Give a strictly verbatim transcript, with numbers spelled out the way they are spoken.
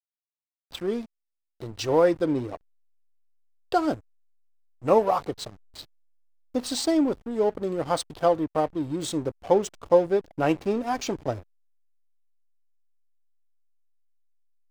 Three, enjoy the meal. Done. No rocket science. It's the same with reopening your hospitality property using the post-COVID nineteen action plan.